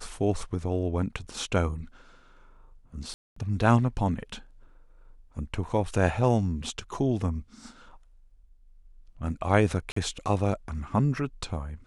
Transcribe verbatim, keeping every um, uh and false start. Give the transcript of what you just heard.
forthwithal went to the stone, and set them down upon it, and took off their helms to cool them, and either kissed other an hundred times.